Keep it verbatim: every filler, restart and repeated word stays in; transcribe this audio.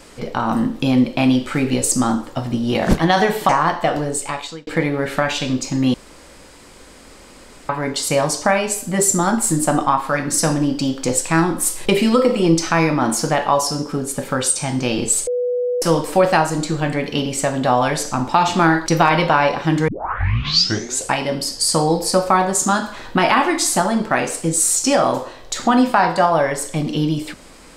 um, in any previous month of the year. Another fact that was actually pretty refreshing to me, average sales price this month, since I'm offering so many deep discounts. If you look at the entire month, so that also includes the first ten days, sold four thousand two hundred eighty-seven dollars on Poshmark, divided by one hundred six items sold so far this month. My average selling price is still twenty-five dollars and eighty-three cents.